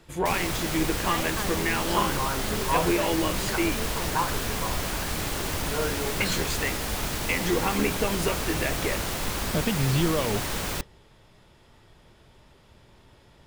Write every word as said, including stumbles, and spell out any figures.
Ryan should do the comments from now on, and we all love Steve. Interesting. Andrew, how many thumbs up did that get? I think zero.